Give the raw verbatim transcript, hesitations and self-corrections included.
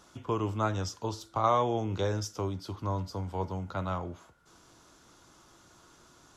i porównania z ospałą, gęstą i cuchnącą wodą kanałów.